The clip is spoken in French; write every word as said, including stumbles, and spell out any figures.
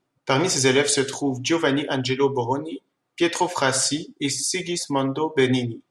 Parmi ses élèves se trouvent Giovanni Angelo Borroni, Pietro Frassi et Sigismondo Benini.